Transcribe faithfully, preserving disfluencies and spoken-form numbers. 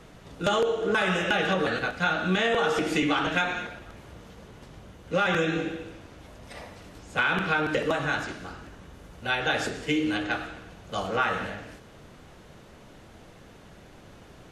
แล้วไร่หนึ่งได้เท่าไหร่นะครับถ้าแม้ว่าสิบสี่วันนะครับไร่หนึ่งสามพันเจ็ดร้อยห้าสิบบาทรายได้สุทธินะครับต่อไร่นะ